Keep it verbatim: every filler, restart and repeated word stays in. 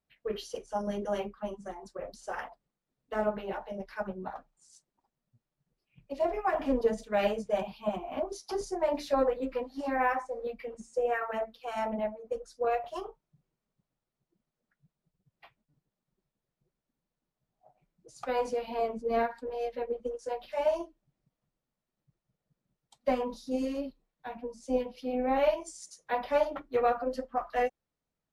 which sits on Legal Aid Queensland's website. That'll be up in the coming months. If everyone can just raise their hands, just to make sure that you can hear us and you can see our webcam and everything's working. Just raise your hands now for me if everything's okay. Thank you. I can see a few raised. Okay, you're welcome to pop those